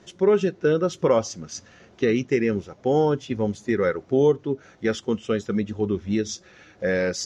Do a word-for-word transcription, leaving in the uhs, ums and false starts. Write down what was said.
projetando as próximas, que aí teremos a ponte, vamos ter o aeroporto e as condições também de rodovias é,